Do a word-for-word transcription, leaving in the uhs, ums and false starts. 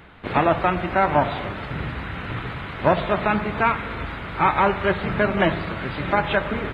alla santità vostra. Vostra santità ha altresì permesso che si faccia qui